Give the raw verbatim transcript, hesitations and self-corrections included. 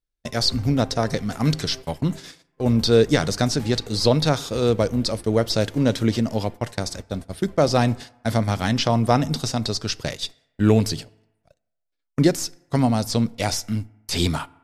ersten hundert Tage im Amt gesprochen. Und äh, ja, das Ganze wird Sonntag äh, bei uns auf der Website und natürlich in eurer Podcast-App dann verfügbar sein. Einfach mal reinschauen, war ein interessantes Gespräch. Lohnt sich auf jeden Fall. Und jetzt kommen wir mal zum ersten Thema.